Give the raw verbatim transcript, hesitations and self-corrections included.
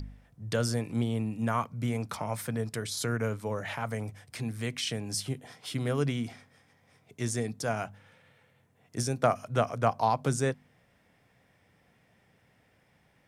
doesn't mean not being confident or assertive or having convictions. Hu- humility isn't uh, isn't the, the the opposite.